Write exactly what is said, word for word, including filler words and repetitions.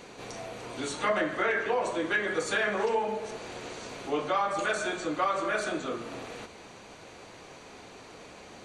This is coming very closely, being in the same room with God's message and God's messenger.